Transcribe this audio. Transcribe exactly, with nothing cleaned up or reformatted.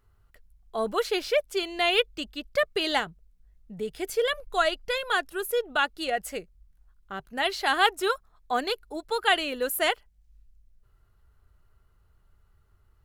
অবশেষে চেন্নাইয়ের টিকিটটা পেলাম। দেখেছিলাম কয়েকটাই মাত্র সিট বাকি আছে। আপনার সাহায্য অনেক উপকারে এলো, স্যার।